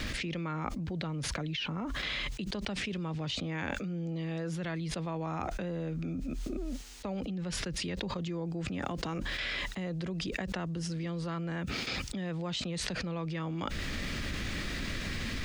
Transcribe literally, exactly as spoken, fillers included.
firma Budan z Kalisza i to ta firma właśnie zrealizowała tą inwestycję. Tu chodziło głównie o ten drugi etap związany właśnie z technologią